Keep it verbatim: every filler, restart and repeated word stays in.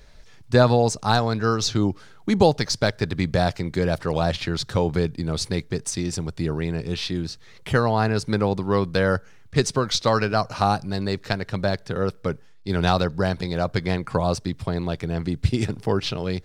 Devils, Islanders, who we both expected to be back and good after last year's COVID, you know, snake bit season with the arena issues. Carolina's middle of the road there. Pittsburgh started out hot, and then they've kind of come back to earth, but, you know, now they're ramping it up again. Crosby playing like an M V P, unfortunately.